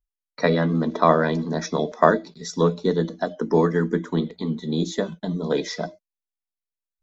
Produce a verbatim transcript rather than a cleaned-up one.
Kayan Mentarang National Park is located at the border between Indonesia and Malaysia.